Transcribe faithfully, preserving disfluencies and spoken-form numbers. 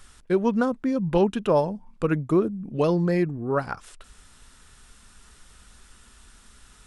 It will not be a boat at all, but a good, well-made raft.